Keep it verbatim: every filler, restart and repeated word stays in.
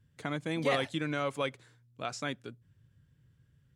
kind of thing, where yeah. like you don't know if like last night the